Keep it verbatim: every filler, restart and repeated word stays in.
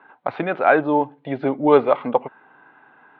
Was sind jetzt also diese Ursachen?